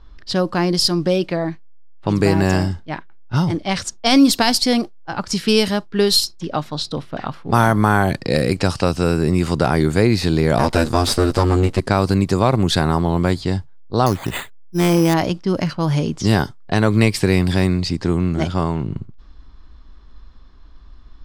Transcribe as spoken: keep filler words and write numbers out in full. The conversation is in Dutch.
Zo kan je dus zo'n beker van binnen. Water, ja. Oh. En echt en je spijsvertering activeren plus die afvalstoffen afvoeren. Maar, maar eh, ik dacht dat uh, in ieder geval de Ayurvedische leer ja. altijd was dat het allemaal niet te koud en niet te warm moet zijn. Allemaal een beetje lauwtjes. Nee, ja, ik doe echt wel heet. Ja, en ook niks erin, geen citroen, nee. Gewoon...